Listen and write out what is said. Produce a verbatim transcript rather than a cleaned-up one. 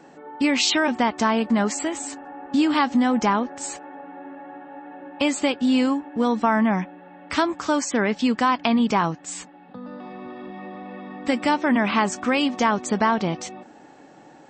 You're sure of that diagnosis? You have no doubts? Is that you, Will Varner? Come closer if you got any doubts. The governor has grave doubts about it.